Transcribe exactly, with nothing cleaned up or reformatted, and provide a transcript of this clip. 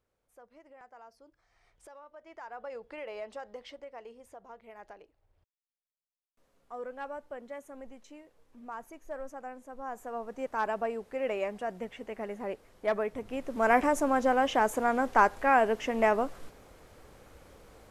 सभेत घेण्यात आला असून सभापती ताराबाई उकिरडे यांच्या अध्यक्षतेखाली ही सभा घेण्यात आली। औरंगाबाद पंचायत समितीची मासिक सर्वसाधारण सभा सभापती ताराबाई उकिरडे यांच्या अध्यक्षतेखाली झाली। या बैठकीत मराठा समाजाला शासनाने तात्काळ आरक्षण द्यावे,